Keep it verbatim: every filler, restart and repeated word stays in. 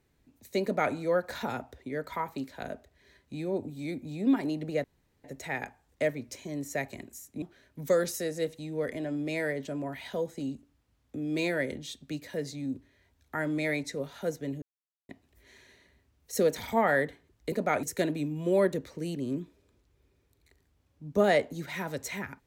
think about your cup, your coffee cup. You you you might need to be at the tap every ten seconds, you know, versus if you were in a marriage, a more healthy marriage, because you are married to a husband who. So it's hard. Think about it's going to be more depleting, but you have a tap.